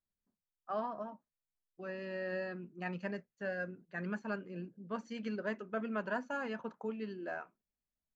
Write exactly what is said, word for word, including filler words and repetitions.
اه اه. ويعني كانت، يعني مثلا الباص يجي لغايه باب المدرسه، ياخد كل